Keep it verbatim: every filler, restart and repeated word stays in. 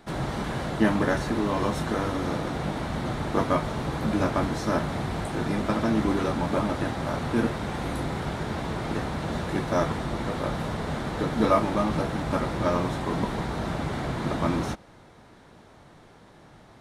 yang berhasil lolos ke babak delapan besar. Jadi Inter kan juga udah lama banget ya, terakhir ya, sekitar berapa, udah lama banget lah Inter nggak lolos ke babak delapan besar.